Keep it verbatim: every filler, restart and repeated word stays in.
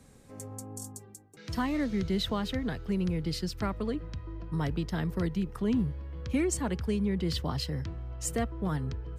Tired of your dishwasher not cleaning your dishes properly? Might be time for a deep clean. Here's how to clean your dishwasher. Step one.